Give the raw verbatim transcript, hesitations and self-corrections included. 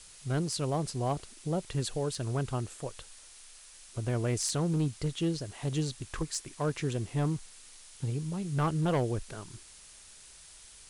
Then Sir Launcelot left his horse and went on foot. But there lay so many ditches and hedges betwixt the archers and him, that he might not meddle with them.